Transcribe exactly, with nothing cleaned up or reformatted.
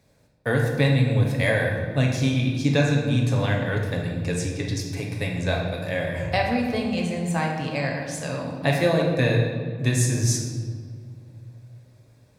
Earthbending with air. Like, he he doesn't need to learn earthbending 'cause he could just pick things up with air. Everything is inside the air, so I feel like that this is